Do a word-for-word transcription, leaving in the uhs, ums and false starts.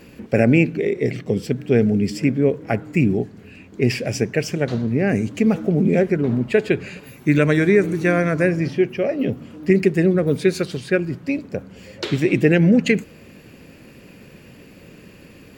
Para mí el concepto de municipio activo es acercarse a la comunidad. ¿Y qué más comunidad que los muchachos? Y la mayoría ya van a tener dieciocho años. Tienen que tener una conciencia social distinta y, y tener mucha